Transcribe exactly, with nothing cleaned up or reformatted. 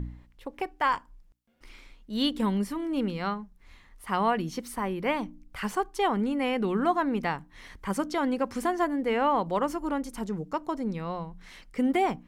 좋겠다. 이경숙님이요. 사월 이십사일에 다섯째 언니네 놀러 갑니다. 다섯째 언니가 부산 사는데요. 멀어서 그런지 자주 못 갔거든요. 근데